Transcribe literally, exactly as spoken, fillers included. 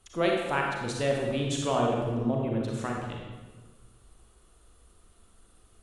Great fact must therefore be inscribed upon the monument of Franklin.